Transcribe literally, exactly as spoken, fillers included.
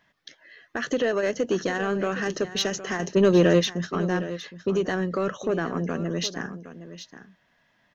وقتی روایت دیگران را حتی پیش از تدوین و ویرایش می‌خواندم، می‌دیدم انگار خودم آن را نوشته‌ام.